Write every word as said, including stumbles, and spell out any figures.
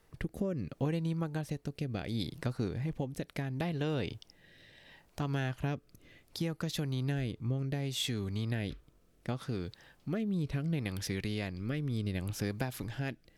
ทุกคนโอเรนิมังกาเซโตเกบะอิก็คือให้ผมจัดการได้เลยต่อมาครับเกียวกะโชนิไนมงไดชูนิไนก็คือไม่มีทั้งในหนังสือเรียนไม่มีในหนังสือแบบฝึกหัด